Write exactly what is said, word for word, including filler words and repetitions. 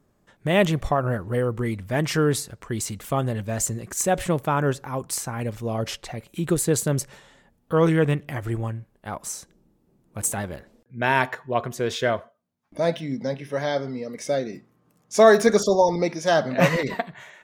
Managing partner at Rare Breed Ventures, a pre-seed fund that invests in exceptional founders outside of large tech ecosystems earlier than everyone else. Let's dive in. Mac, welcome to the show. Thank you. Thank you for having me. I'm excited. Sorry it took us so long to make this happen, but hey.